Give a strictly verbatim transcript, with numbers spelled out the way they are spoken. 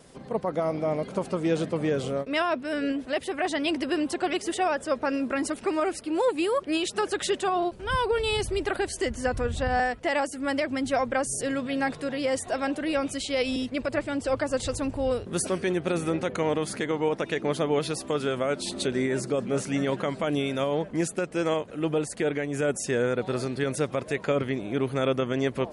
Propaganda, no kto w to wierzy, to wierzy. Miałabym lepsze wrażenie, gdybym cokolwiek słyszała, co pan Bronisław Komorowski mówił, niż to, co krzyczą. No ogólnie jest mi trochę wstyd za to, że teraz w mediach będzie obraz Lublina, który jest awanturujący się i nie potrafiący okazać szacunku. Wystąpienie prezydenta Komorowskiego było tak, jak można było się spodziewać, czyli zgodne z linią kampanijną. Niestety, no, lubelskie organizacje reprezentujące partię Korwin i Ruch Narodowy nie, po,